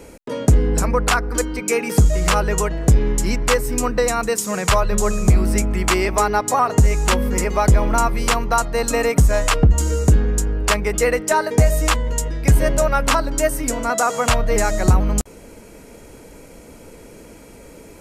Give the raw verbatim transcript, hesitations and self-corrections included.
ਲੈਂਬੋ truck ਵਿੱਚ ਗੇੜੀ ਸੁੱਟੀ Hollywood ਈ ਦੇਸੀ ਮੁੰਡਿਆਂ ਦੇ ਸੋਹਣੇ ਬਾਲੀਵੁੱਡ ਮਿਊਜ਼ਿਕ ਦੀ ਵੇਵਾ ਨਾ ਭਾਲਦੇ ਕੋਫੇ ਵਗਾਉਣਾ ਵੀ ਆਉਂਦਾ ਤੇ ਲਿਰਿਕਸ ਹੈ ਚੰਗੇ ਜਿਹੜੇ ਚੱਲਦੇ ਸੀ ਕਿਸੇ ਤੋਂ ਨਾ ਠੱਲਦੇ ਸੀ ਉਹਨਾਂ ਦਾ ਬਣਾਉਂਦੇ ਆ ਕਲਾਉਨ।